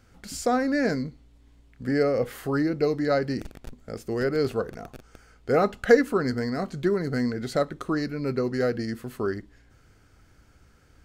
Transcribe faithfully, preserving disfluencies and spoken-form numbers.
to sign in via a free Adobe I D. That's the way it is right now. They don't have to pay for anything. They don't have to do anything. They just have to create an Adobe I D for free.